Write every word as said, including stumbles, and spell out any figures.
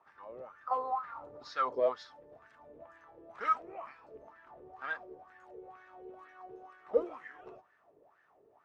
So close. Damn it.